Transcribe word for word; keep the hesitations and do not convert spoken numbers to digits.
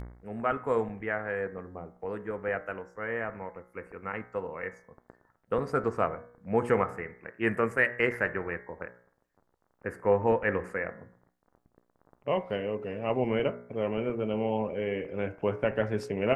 Un barco es un viaje normal. Puedo yo ver hasta el océano, reflexionar y todo eso. Entonces, tú sabes, mucho más simple. Y entonces esa yo voy a escoger. Escojo el océano. Ok, ok. Ah, pues mira, realmente tenemos eh, respuesta casi similar.